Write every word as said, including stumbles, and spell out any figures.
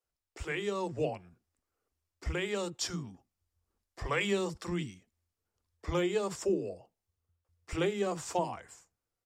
Player one, Player two, Player three, Player four, Player five.